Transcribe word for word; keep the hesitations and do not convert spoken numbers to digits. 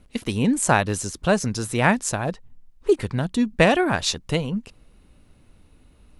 If the inside is as pleasant as the outside, we could not do better, I should think.